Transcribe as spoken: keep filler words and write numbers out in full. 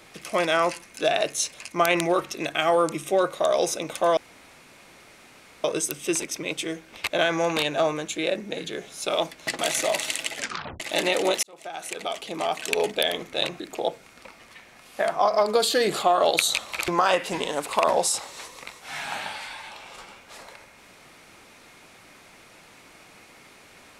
to point out that mine worked an hour before Carl's, and Carl is the physics major, and I'm only an elementary ed major, so myself. And it went so fast it about came off the little bearing thing. Pretty cool. Here, I'll, I'll go show you Carl's. My opinion of Carl's.